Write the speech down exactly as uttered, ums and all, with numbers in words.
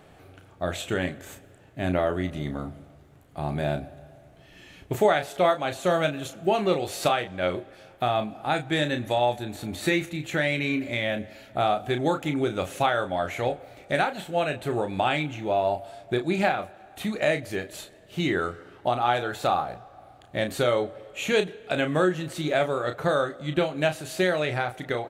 our strength, and our Redeemer. Amen. Before I start my sermon, just one little side note. Um, I've been involved in some safety training and uh, been working with the fire marshal. And I just wanted to remind you all that we have two exits here on either side. And so should an emergency ever occur, you don't necessarily have to go